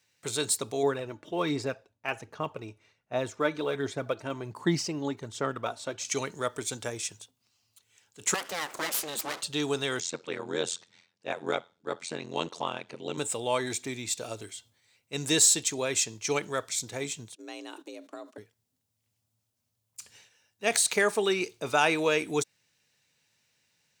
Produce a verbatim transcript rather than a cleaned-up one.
presents the board and employees at, at the company, as regulators have become increasingly concerned about such joint representations. The trick now question is what to do when there is simply a risk that rep- representing one client could limit the lawyer's duties to others. In this situation, joint representations may not be appropriate. Next, carefully evaluate was